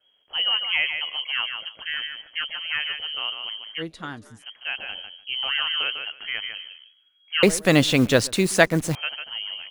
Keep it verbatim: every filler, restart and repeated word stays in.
Three times. Race finishing just two seconds ahead.